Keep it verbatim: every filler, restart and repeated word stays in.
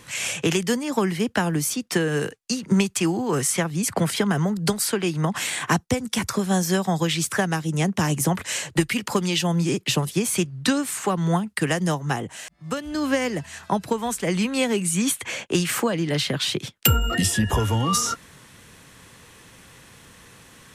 Et les données relevées par le site iMétéo Service confirment un manque d'ensoleillement. À peine quatre-vingts heures enregistrées à Marignane, par exemple, depuis le premier janvier, janvier, c'est deux fois moins que la normale. Bonne nouvelle, en Provence, la lumière existe et il faut aller la chercher. Ici Provence.